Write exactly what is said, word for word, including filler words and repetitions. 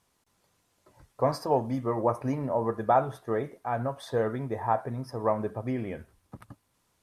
Constable Beaver was leaning over the balustrade and observing the happenings around the pavilion.